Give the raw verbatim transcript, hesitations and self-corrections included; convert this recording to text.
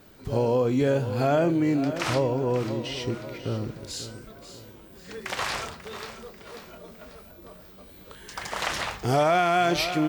پای همین کار شکست. عشق